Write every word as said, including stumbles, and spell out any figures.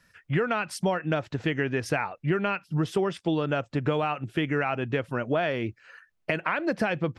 you're not smart enough to figure this out. You're not resourceful enough to go out and figure out a different way. And I'm the type of